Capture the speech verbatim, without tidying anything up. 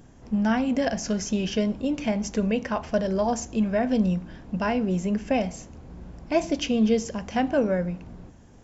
Neither association intends to make up for the loss in revenue by raising fares, as the changes are temporary.